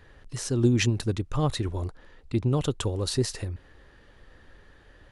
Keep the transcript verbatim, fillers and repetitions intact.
This allusion to the departed one did not at all assist him.